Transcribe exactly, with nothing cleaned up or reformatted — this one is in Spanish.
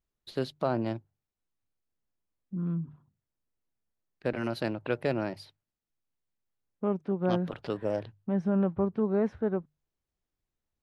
Es España, Mm, pero no sé, no creo que no es. No, Portugal. Portugal. Me suena portugués, pero